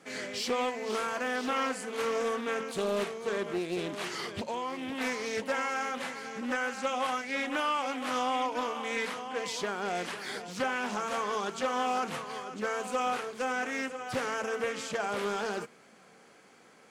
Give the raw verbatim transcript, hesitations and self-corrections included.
شوهر مظلوم تو ببین، امیدم نزا اینا ناامید بشن، زهرا جان نزار غریب تر بشود.